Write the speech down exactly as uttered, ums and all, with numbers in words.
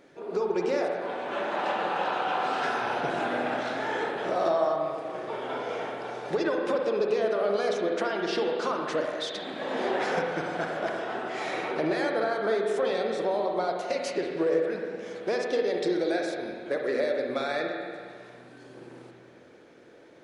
go to get. uh, we don't put them together unless we're trying to show a contrast. And now that I've made friends of all of my Texas brethren, let's get into the lesson that we have in mind.